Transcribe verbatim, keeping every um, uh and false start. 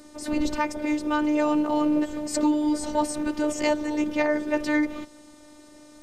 Swedish taxpayers' money on, on schools, hospitals, elderly care, better